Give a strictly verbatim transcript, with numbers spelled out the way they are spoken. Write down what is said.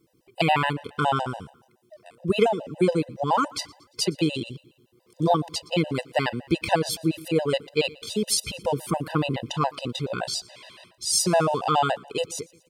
And um, we don't really want to be lumped in with them because we feel it, it keeps people from coming and talking to us. So uh, it's